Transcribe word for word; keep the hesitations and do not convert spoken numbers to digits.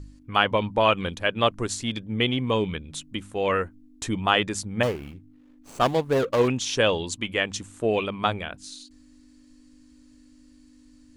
My bombardment had not proceeded many moments before, to my dismay, some of their own shells began to fall among us.